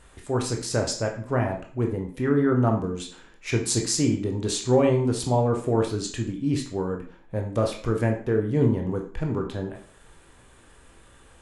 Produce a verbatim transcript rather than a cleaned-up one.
for success that Grant, with inferior numbers, should succeed in destroying the smaller forces to the eastward and thus prevent their union with Pemberton.